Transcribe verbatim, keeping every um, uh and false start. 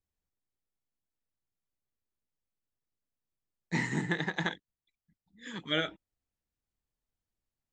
ولا